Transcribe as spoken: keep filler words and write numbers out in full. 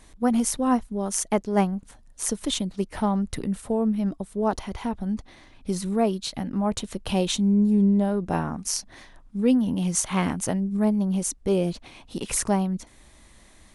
When his wife was at length sufficiently calm to inform him of what had happened, his rage and mortification knew no bounds. Wringing his hands and rending his beard, he exclaimed,